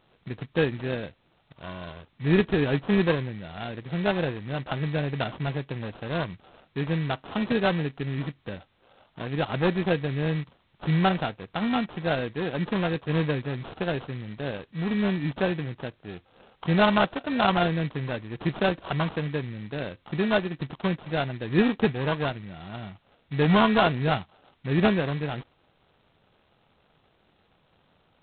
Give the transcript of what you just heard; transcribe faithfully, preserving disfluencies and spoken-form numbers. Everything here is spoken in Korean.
근데 그때 이제 어, 왜 이렇게 열심히 들었느냐 이렇게 생각을 해야 되면 방금 전에도 말씀하셨던 것처럼 요즘 막 상실감을 느끼는 이십 대 아, 그리고 아버지 세대는 집만 사대, 땅만 투자해도 엄청나게 돈을 벌던 시대가 있었는데 우리는 일자리도 못 찾지. 그나마 조금 남아있는 증가지. 뒷살 가망성도 있는데 그들 가지고 비트코인 투자하는데 왜 이렇게 뭐라고 하느냐. 너무한 거 아니냐. 뭐 이런 여론들이